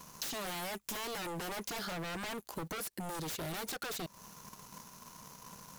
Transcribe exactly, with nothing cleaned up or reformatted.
हिवाळ्यांतले लंडनाचें हवामान खूबच निर्शेळेंच कशें.